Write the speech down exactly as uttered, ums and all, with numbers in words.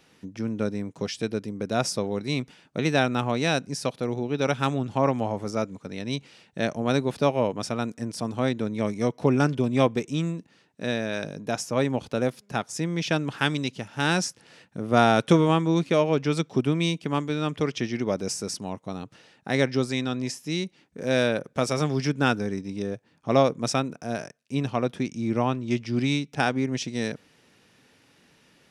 جون دادیم، کشته دادیم، به دست آوردیم، ولی در نهایت این ساختار حقوقی داره همونها رو محافظت میکنه. یعنی اومده گفته آقا مثلا انسان‌های دنیا یا کلا دنیا به این دسته‌های مختلف تقسیم میشن، همینه که هست و تو به من بگو که آقا جزء کدومی که من بدونم تو رو چجوری باید استثمار کنم. اگر جزء اینا نیستی پس اصلا وجود نداری دیگه. حالا مثلا این حالا توی ایران یه جوری تعبیر میشه که